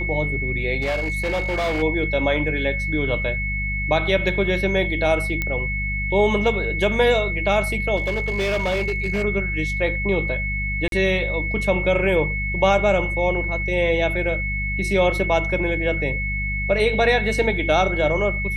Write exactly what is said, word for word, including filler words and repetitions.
तो बहुत ज़रूरी है यार, उससे ना थोड़ा वो भी होता है, माइंड रिलैक्स भी हो जाता है। बाकी अब देखो जैसे मैं गिटार सीख रहा हूँ तो मतलब जब मैं गिटार सीख रहा होता हूँ ना तो मेरा माइंड इधर उधर डिस्ट्रैक्ट नहीं होता है। जैसे कुछ हम कर रहे हो तो बार बार हम फ़ोन उठाते हैं या फिर किसी और से बात करने लग जाते हैं। पर एक बार यार जैसे मैं गिटार बजा रहा हूँ ना, कुछ